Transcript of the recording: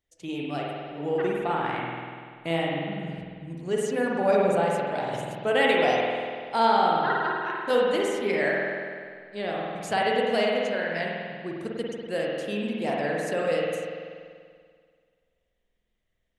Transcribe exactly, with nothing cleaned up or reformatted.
team, like, we'll be fine. And listener, boy, was I surprised. But anyway, um, so this year, you know, excited to play in the tournament. We put the, the team together, so it's